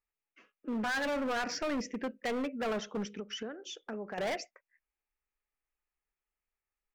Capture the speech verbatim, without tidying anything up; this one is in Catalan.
Va graduar-se a l'Institut Tècnic de les Construccions, a Bucarest.